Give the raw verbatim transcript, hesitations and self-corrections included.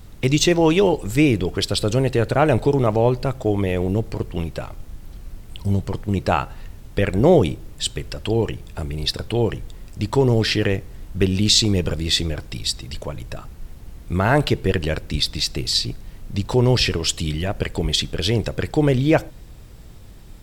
E dicevo, io vedo questa stagione teatrale ancora una volta come un'opportunità, un'opportunità per noi spettatori, amministratori, di conoscere bellissimi e bravissimi artisti di qualità, ma anche per gli artisti stessi di conoscere Ostiglia per come si presenta, per come li